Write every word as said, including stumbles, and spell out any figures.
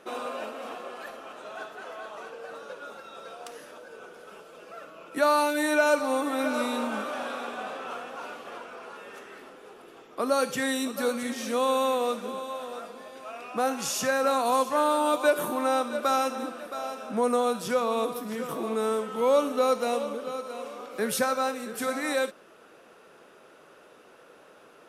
يا أمير المؤمنين حالا که اینطوری شد من شعر آقا بخونم بعد مناجات میخونم. قول دادم امشب اینطوریه.